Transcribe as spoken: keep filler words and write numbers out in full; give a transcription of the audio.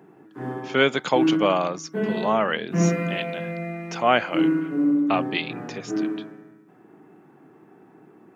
Further cultivars Polaris and Taihope are being tested.